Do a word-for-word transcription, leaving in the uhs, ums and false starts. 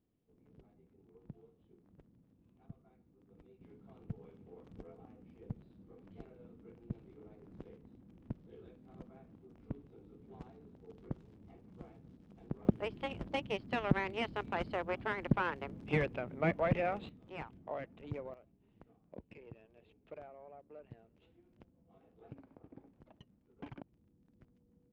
fighting in World War Two. Halifax was a major convoy for Allied ships from Canada, Britain, and the United States. They left Halifax with troops and supplies for Britain and France and Russia. They think, think he's still around here someplace, so we're trying to find him. Here at the White House? Yeah. All right, tell you what. Okay, then, let's put out all our bloodhounds.